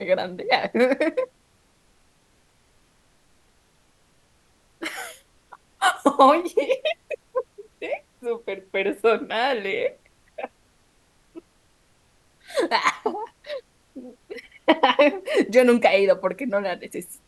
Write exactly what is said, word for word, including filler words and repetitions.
grande. Oye, súper personal, ¿eh? Yo nunca he ido porque no la necesito.